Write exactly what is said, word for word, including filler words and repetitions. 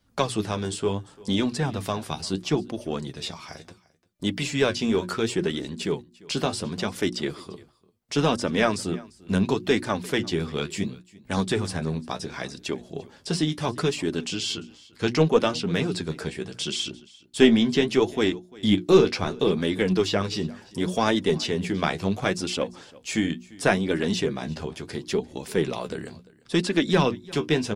告诉他们说，你用这样的方法是救不活你的小孩的，你必须要经由科学的研究，知道什么叫肺结核，知道怎么样子能够对抗肺结核菌，然后最后才能把这个孩子救活。这是一套科学的知识，可是中国当时没有这个科学的知识，所以民间就会以讹传讹，每个人都相信你花一点钱去买通刽子手，去蘸一个人血馒头就可以救活肺痨的人。所以这个药就变成